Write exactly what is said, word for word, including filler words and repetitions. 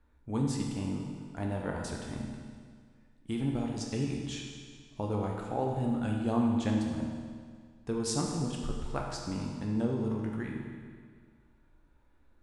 Whence he came, I never ascertained, even about his age. Although I call him a young gentleman, there was something which perplexed me in no little degree.